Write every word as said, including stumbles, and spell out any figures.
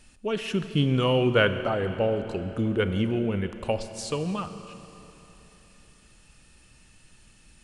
Why should he know that diabolical good and evil when it costs so much?